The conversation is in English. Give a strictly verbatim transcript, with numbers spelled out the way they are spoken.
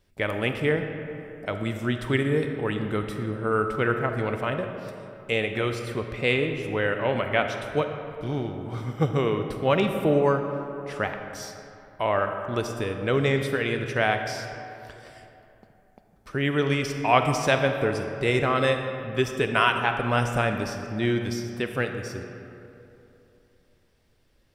Got a link here. Uh, we've retweeted it, or you can go to her Twitter account if you want to find it. And it goes to a page where, oh my gosh, tw ooh, twenty-four tracks are listed. No names for any of the tracks. Pre-release August seventh, there's a date on it. This did not happen last time. This is new, this is different, this is